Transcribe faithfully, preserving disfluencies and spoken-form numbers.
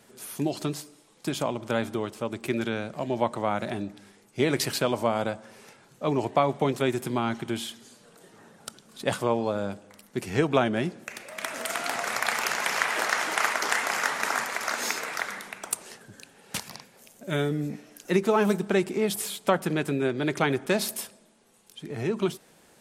Vanochtend tussen alle bedrijven door, terwijl de kinderen allemaal wakker waren en heerlijk zichzelf waren, ook nog een PowerPoint weten te maken. Dus dat is echt wel, uh, ben ik heel blij mee. Um, en ik wil eigenlijk de preek eerst starten met een, met een kleine test. Dus een heel klein